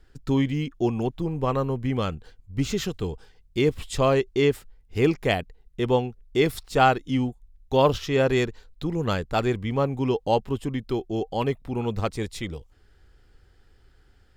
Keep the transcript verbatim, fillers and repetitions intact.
তৈরি ও নতুন বানানো বিমান, বিশেষত এফ ছয় এফ হেলক্যাট এবং এফ চার ইউ করসেয়ারের তুলনায় তাদের বিমানগুলো অপ্রচলিত ও অনেক পুরনো ধাঁচের ছিল